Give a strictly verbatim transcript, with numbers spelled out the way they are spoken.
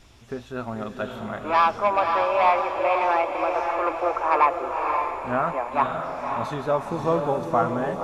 Het is gewoon heel tijd voor mij. Ja, kom als je hier je verleden maar je moet het volle poel gehaald doen. Ja? Ja. Als je zelf vroeger ook rondvaren mee?